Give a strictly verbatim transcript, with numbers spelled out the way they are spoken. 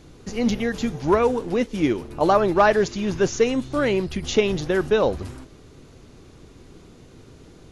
is engineered to grow with you, allowing riders to use the same frame to change their build.